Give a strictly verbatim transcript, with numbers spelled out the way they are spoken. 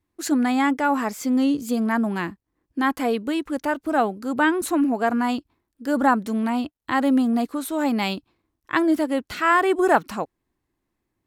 सोमनाया गाव हारसिङै जेंना नङा, नाथाय बै फोथारफोराव गोबां सम हगारनाय, गोब्राब दुंनाय आरो मेंनायखौ सहायनाय, आंनि थाखाय थारै बोराबथाव!